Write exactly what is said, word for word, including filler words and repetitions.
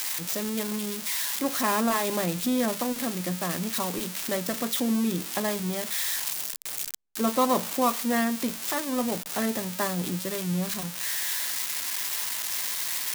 จะยังมีลูกค้ารายใหม่ที่เราต้องทำเอกสารให้เขาอีกไหนจะประชุมอีกอะไรอย่างเงี้ยแล้วก็แบบพวกงานติดตั้งระบบอะไรต่างๆอีกอะไรอย่างเงี้ยค่ะ